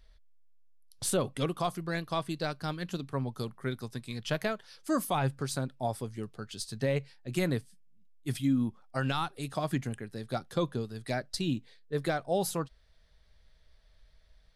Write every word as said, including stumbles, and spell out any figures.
So go to coffee brand coffee dot com, enter the promo code Critical Thinking at checkout for five percent off of your purchase today. Again, if if you are not a coffee drinker, they've got cocoa, they've got tea, they've got all sorts